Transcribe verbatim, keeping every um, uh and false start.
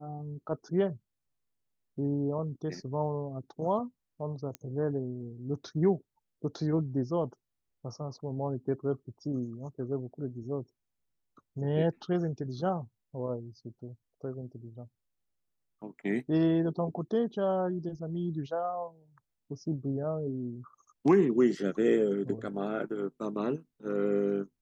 en quatrième. Et on était souvent à trois. On nous appelait les, le trio, le trio de désordre. Parce qu'en ce moment, on était très petits. On faisait beaucoup de désordre. Mais Ok. très intelligent. Ouais, surtout. Très intelligent. Ok. Et de ton côté, tu as eu des amis du genre aussi brillants et... Oui, oui, j'avais euh, des Ouais. camarades euh, pas mal. Euh,